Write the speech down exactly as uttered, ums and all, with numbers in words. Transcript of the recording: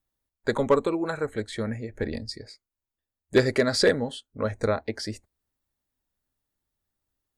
Te comparto algunas reflexiones y experiencias. Desde que nacemos, nuestra existencia